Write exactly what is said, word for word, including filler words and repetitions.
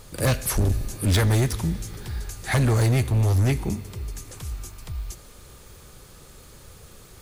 اقفوا لجمعيتكم، حلوا عينيكم واذنيكم،